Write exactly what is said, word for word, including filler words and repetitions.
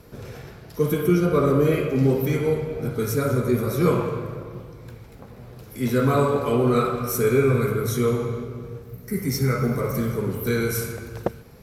constituye para mí un motivo de especial satisfacción y llamado a una serena reflexión que quisiera compartir con ustedes